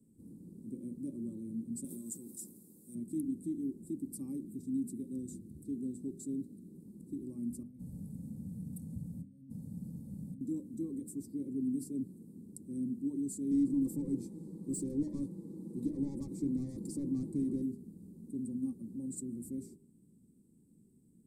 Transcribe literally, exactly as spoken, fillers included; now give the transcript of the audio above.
bit, a bit of welly and, and set those hooks. Uh, keep, you, keep, your, keep it tight because you need to get those, keep those hooks in, keep your line tight. Um, don't, don't get frustrated when you miss them. Um, what you'll see even on the footage, you'll see a lot of, you get a lot of action now. Like I said, my P B comes on that monster of a fish.